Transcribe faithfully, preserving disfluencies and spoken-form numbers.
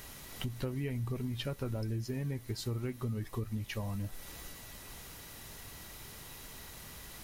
tuttavia incorniciata da lesene che sorreggono il cornicione.